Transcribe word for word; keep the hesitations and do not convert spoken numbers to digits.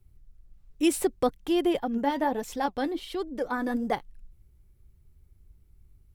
इस पक्के दे अंबै दा रसलापन शुद्ध आनंद ऐ।